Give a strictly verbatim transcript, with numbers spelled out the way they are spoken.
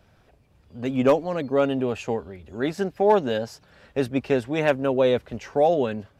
that you don't want to run into a short read. The reason for this is because we have no way of controlling